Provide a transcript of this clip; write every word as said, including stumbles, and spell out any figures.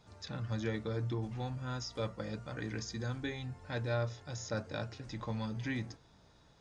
تنها جایگاه دوم هست و باید برای رسیدن به این هدف از سد اتلتیکو مادرید